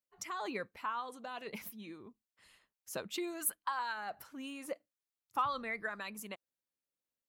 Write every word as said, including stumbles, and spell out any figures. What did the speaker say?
Tell your pals about it if you so choose. Uh, please follow Merry Go Round Magazine